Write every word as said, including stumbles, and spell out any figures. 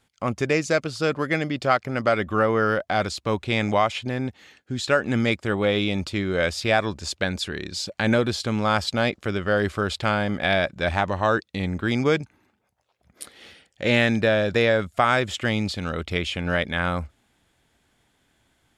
On today's episode, we're going to be talking about a grower out of Spokane, Washington, who's starting to make their way into uh, Seattle dispensaries. I noticed them last night for the very first time at the Have a Heart in Greenwood. And uh, they have five strains in rotation right now.